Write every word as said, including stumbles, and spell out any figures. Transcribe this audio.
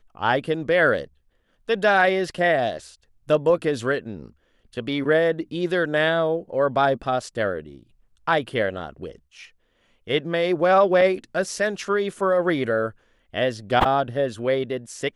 I can bear it. The die is cast. The book is written, to be read either now or by posterity. I care not which. It may well wait a century for a reader, as God has waited six